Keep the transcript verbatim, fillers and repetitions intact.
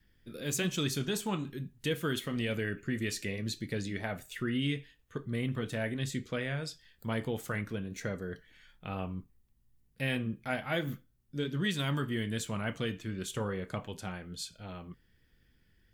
Essentially, so this one differs from the other previous games because you have three pr- main protagonists you play as: Michael, Franklin, and Trevor. Um, and I, I've the, the reason I'm reviewing this one, I played through the story a couple times. Um,